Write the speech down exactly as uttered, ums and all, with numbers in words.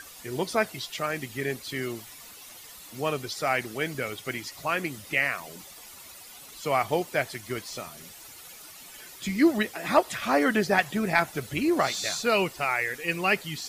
It looks like he's trying to get into one of the side windows, but he's climbing down. So I hope that's a good sign. Do you? Re- How tired does that dude have to be right now? So tired. And like you